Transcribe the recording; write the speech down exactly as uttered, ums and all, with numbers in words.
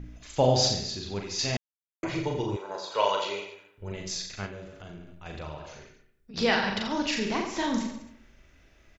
falseness is what he's saying. People believe in astrology when it's kind of an idolatry. Yeah, idolatry, that sounds